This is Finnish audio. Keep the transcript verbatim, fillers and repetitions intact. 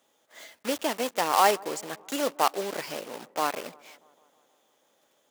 Mikä vetää aikuisena kilpaurheilun pariin?